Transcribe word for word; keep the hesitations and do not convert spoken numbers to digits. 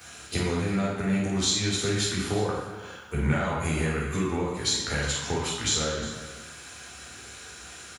Kimmel had not been able to see his face before, but now he had a good look as he passed close beside him.